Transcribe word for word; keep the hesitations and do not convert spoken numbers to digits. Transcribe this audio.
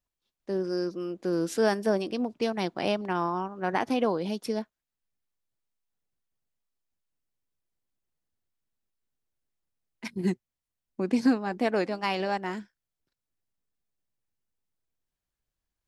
Từ từ xưa đến giờ những cái mục tiêu này của em nó nó đã thay đổi hay chưa? Mục tiêu mà theo đuổi theo ngày luôn á?